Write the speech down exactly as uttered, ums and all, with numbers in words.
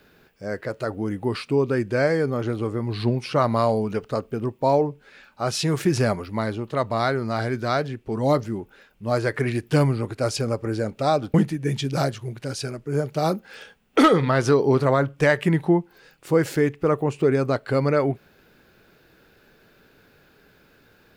é, Kataguri gostou da ideia, nós resolvemos juntos chamar o deputado Pedro Paulo, assim o fizemos, mas o trabalho, na realidade, por óbvio, nós acreditamos no que está sendo apresentado, muita identidade com o que está sendo apresentado, mas o, o trabalho técnico foi feito pela consultoria da Câmara. O